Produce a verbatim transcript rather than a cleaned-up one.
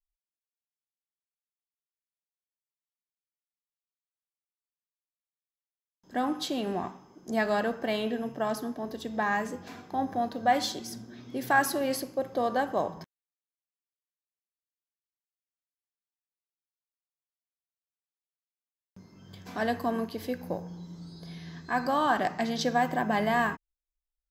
Prontinho, ó. E agora eu prendo no próximo ponto de base com um ponto baixíssimo. E faço isso por toda a volta. Olha como que ficou. Agora, a gente vai trabalhar